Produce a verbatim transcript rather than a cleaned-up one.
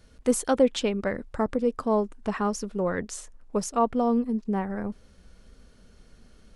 This other chamber, properly called the House of Lords, was oblong and narrow.